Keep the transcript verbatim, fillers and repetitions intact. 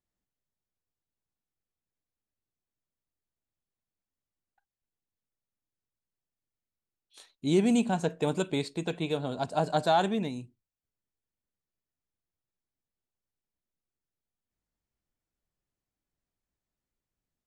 ये भी नहीं खा सकते मतलब पेस्ट्री तो ठीक है समझ- अच, अच, अचार भी नहीं।